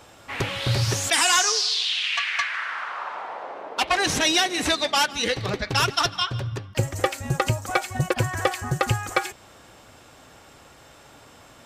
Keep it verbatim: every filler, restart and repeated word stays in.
मेहरारू अपने सैया जी से को बात ये कहता का कहता